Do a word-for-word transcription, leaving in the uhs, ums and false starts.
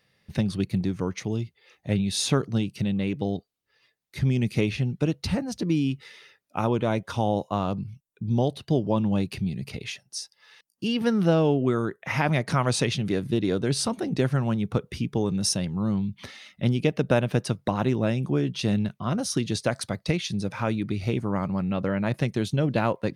things we can do virtually, and you certainly can enable communication, but it tends to be, I would I call um, multiple one-way communications. Even though we're having a conversation via video, there's something different when you put people in the same room, and you get the benefits of body language and honestly just expectations of how you behave around one another. And I think there's no doubt that